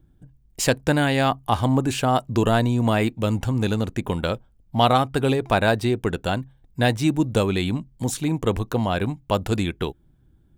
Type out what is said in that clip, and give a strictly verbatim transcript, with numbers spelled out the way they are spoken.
ശക്തനായ അഹമ്മദ് ഷാ ദുറാനിയുമായി ബന്ധം നിലനിർത്തിക്കൊണ്ട് മറാത്തകളെ പരാജയപ്പെടുത്താൻ നജീബുദ്ദൗലയും മുസ്ലീം പ്രഭുക്കന്മാരും പദ്ധതിയിട്ടു.